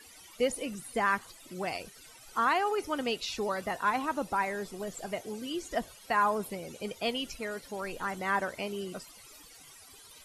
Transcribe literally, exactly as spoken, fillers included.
this exact way. I always want to make sure that I have a buyer's list of at least a thousand in any territory I'm at or any